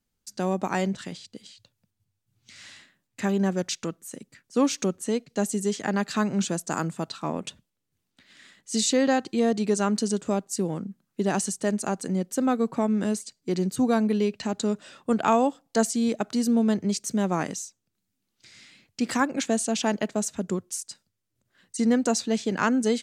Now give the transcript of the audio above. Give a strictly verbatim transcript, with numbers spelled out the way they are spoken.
Dauer beeinträchtigt. Carina wird stutzig. So stutzig, dass sie sich einer Krankenschwester anvertraut. Sie schildert ihr die gesamte Situation, wie der Assistenzarzt in ihr Zimmer gekommen ist, ihr den Zugang gelegt hatte und auch, dass sie ab diesem Moment nichts mehr weiß. Die Krankenschwester scheint etwas verdutzt. Sie nimmt das Fläschchen an sich